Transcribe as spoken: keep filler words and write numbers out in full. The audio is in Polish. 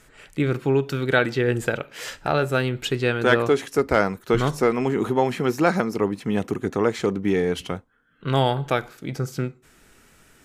Liverpoolu to wygrali dziewięć zero, ale zanim przejdziemy to do... jak ktoś chce ten, ktoś no. chce, no mu, chyba musimy z Lechem zrobić miniaturkę, to Lech się odbije jeszcze. No tak, idąc tym